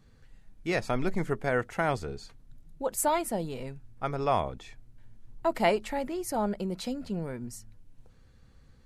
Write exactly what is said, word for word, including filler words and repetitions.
Yes, I'm looking for a pair of trousers. What size are you? I'm a large. OK, try these on in the changing rooms.